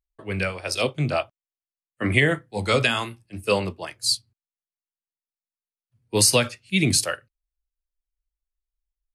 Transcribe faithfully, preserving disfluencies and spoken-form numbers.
window has opened up. From here, we'll go down and fill in the blanks. We'll select Heating Start.